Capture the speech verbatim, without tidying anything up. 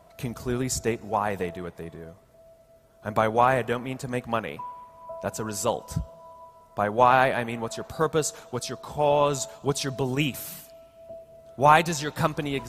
can clearly state why they do what they do. And by why, I don't mean to make money. That's a result. By why, I mean what's your purpose, what's your cause, what's your belief? Why does your company